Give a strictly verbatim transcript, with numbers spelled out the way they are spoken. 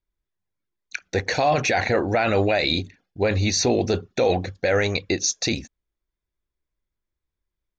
The carjacker ran away when he saw the dog baring its teeth.